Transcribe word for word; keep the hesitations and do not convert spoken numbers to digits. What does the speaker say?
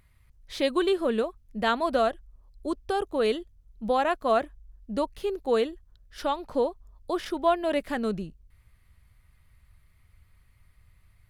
সেগুলি হল দামোদর, উত্তর কোয়েল, বরাকর, দক্ষিণ কোয়েল, শঙ্খ ও সুবর্ণরেখা নদী।